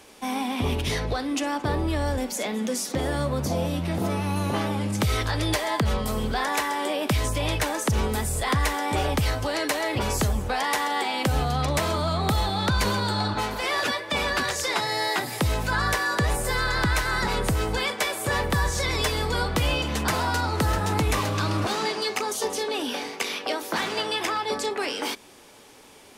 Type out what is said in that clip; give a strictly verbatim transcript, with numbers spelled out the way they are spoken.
One drop on your lips and the spell will take effect. Under the moonlight, stay close to my side. We're burning so bright. Oh, oh, oh, oh. Feel the devotion, follow the signs. With this devotion, you will be all mine. I'm pulling you closer to me. You're finding it harder to breathe.